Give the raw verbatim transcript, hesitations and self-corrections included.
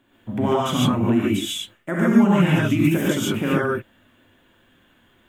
blocks on release. Everyone has defects of character.